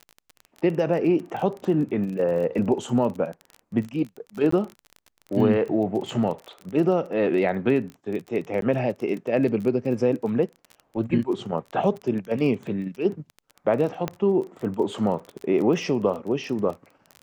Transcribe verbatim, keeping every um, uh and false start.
تبدا بقى ايه تحط ال- ال- البقسماط بقى. بتجيب بيضه امم و- وبقسماط. بيضه آه، يعني بيض ت- ت- تعملها ت- تقلب البيضه كده زي الاومليت، وتجيب بقسماط تحط البانيه في البيض، بعدها تحطه في البقسماط، إيه، وش وظهر وش وظهر.